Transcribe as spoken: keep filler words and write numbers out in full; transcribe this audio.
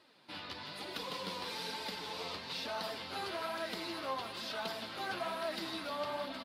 Shine a light on, shine a light on.